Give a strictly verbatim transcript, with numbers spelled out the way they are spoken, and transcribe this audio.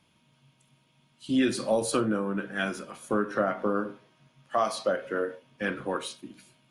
He is also known as a fur trapper, prospector, and horse thief.